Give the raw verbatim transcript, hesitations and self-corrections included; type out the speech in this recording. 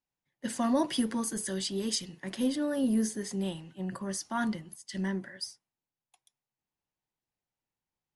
The Formal Pupils Association occasionally use this name in correspondence to members.